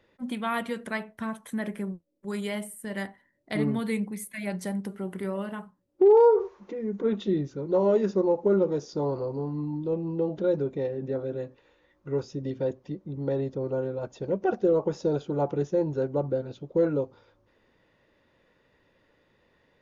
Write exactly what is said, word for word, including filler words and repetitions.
senti vario tra i partner che vuoi essere e il Mm. modo in cui stai agendo proprio ora? Uh, che preciso. No, io sono quello che sono, non, non- non credo che di avere grossi difetti in merito a una relazione. A parte una questione sulla presenza, e va bene, su quello